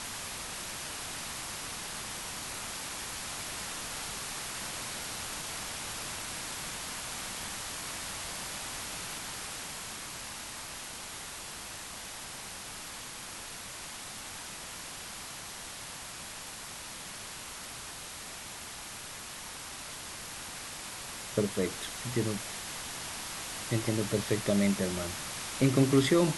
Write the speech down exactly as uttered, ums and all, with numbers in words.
Perfecto, entiendo, entiendo perfectamente, hermano. En conclusión,